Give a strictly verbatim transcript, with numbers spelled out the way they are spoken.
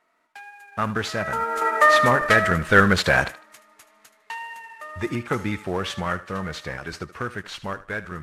Number seven. Smart Bedroom Thermostat. The Ecobee four Smart Thermostat is the perfect smart bedroom